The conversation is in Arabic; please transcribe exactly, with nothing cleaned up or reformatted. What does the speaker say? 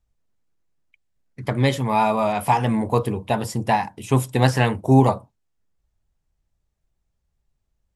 طب ماشي، ما هو فعلا مقاتل وبتاع، بس انت شفت مثلا كورة